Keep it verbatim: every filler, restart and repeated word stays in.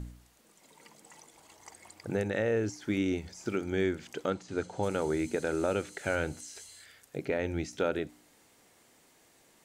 And then as we sort of moved onto the corner where you get a lot of currents, again we started